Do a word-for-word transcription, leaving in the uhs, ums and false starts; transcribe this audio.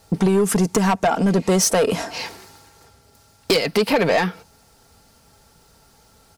blive, fordi det har børnene det bedste af? Ja, det kan det være.